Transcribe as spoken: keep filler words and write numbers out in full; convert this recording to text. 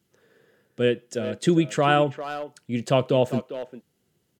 But uh, two-week uh, trial, two trial, you talk to Dolphin.